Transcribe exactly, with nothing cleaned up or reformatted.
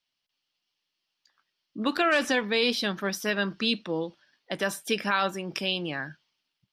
Book a reservation for seven people at a steakhouse in Kenya